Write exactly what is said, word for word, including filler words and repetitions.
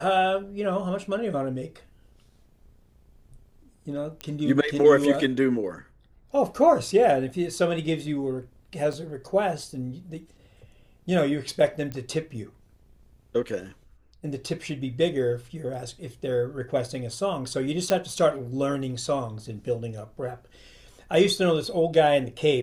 Uh, you know, how much money do you want to make? You know, can you... You make more you, if you uh, can do more. Oh, of course, yeah. And if you, somebody gives you or has a request and, they, you know, you expect them to tip you. Okay. And the tip should be bigger if you're ask, if they're requesting a song. So you just have to start learning songs and building up rep. I used to know this old guy in the Cape.